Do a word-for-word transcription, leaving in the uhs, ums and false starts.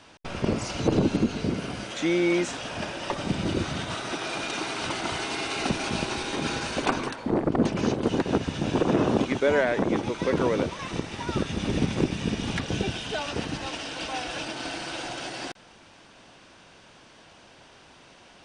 Cheese. You get better at it, you can go quicker with it.